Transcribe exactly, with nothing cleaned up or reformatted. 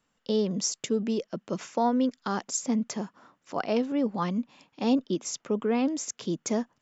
aims to be a performing arts centre for everyone and its programmes cater